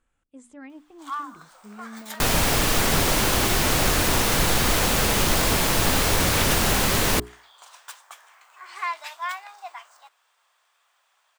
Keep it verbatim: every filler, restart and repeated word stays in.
Is there anything I can do for you, madam?